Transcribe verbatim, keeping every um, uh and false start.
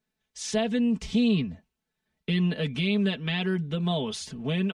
seventeen in a game that mattered the most. Win